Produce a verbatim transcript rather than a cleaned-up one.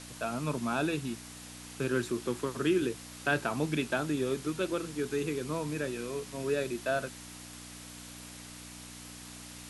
estaban normales, y pero el susto fue horrible. O sea, estábamos gritando y yo, ¿tú te acuerdas que yo te dije que no, mira, yo no voy a gritar?